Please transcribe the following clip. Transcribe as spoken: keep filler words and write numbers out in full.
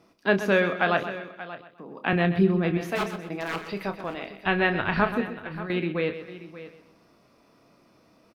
And so I like, I like people, and then people maybe say something, and I'll pick up on it, and then I have this really weird,